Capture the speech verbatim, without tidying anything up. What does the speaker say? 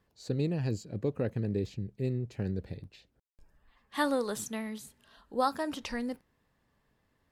Samina has a book recommendation in Turn the Page. Hello, listeners. Welcome to Turn the